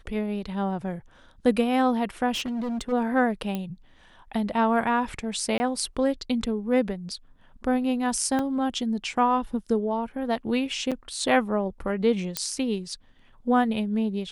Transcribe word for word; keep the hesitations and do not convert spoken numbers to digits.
period, however, the gale had freshened into a hurricane, and our after sail split into ribbons, bringing us so much in the trough of the water that we shipped several prodigious seas, one immediately